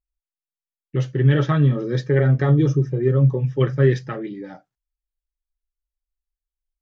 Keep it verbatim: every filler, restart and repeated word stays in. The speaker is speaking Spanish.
Los primeros años de este gran cambio sucedieron con fuerza y estabilidad.